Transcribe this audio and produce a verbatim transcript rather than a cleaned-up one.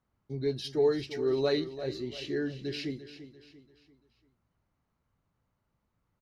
Some good stories to relate as he sheared the sheep.